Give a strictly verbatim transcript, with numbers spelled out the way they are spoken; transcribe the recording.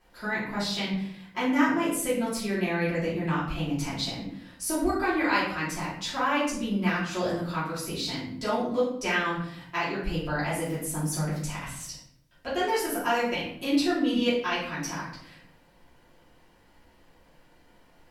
Current question, and that might signal to your narrator that you're not paying attention. So work on your eye contact. Try to be natural in the conversation. Don't look down at your paper as if it's some sort of test. But then there's this other thing, intermediate eye contact.